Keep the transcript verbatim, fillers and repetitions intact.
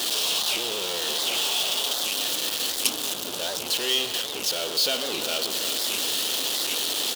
two thousand three, two thousand seven, two thousand